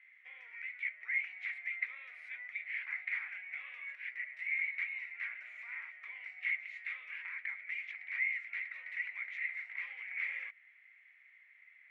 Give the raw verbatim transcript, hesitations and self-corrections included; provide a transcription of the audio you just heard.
Make it rain just because simply I got enough. That dead end nine to five gon' get me stuck. I got major plans, nigga. Take my checks and blow it up.